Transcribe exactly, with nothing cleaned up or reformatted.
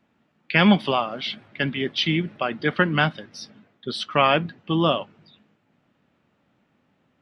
Camouflage can be achieved by different methods, described below.